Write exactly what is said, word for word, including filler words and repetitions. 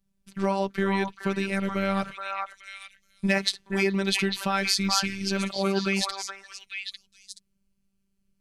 withdrawal period for the antibiotic. Next, we administered five c c's of an oil-based